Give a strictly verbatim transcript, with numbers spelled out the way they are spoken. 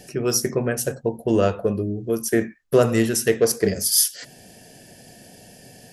que você começa a calcular quando você planeja sair com as crianças?